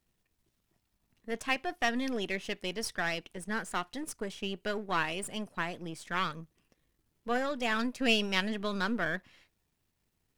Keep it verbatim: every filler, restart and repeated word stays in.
The type of feminine leadership they described is not soft and squishy, but wise and quietly strong. Boiled down to a manageable number,